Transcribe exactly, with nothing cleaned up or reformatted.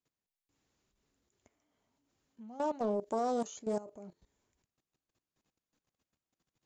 мама упала шляпа